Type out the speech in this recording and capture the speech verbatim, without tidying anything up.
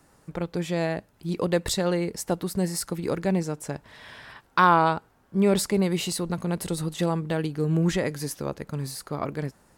protože jí odepřeli status neziskové organizace. A newyorský nejvyšší soud nakonec rozhodl, že Lambda Legal může existovat jako nezisková organizace.